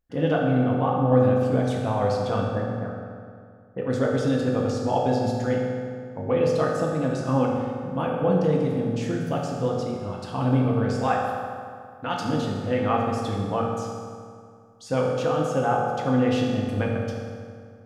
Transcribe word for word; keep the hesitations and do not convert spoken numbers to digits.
It ended up meaning a lot more than a few extra dollars to John Frankenheimer. It was representative of a small business dream, a way to start something of his own that might one day give him true flexibility and autonomy over his life, not to mention paying off his student loans. So John set out with determination and commitment.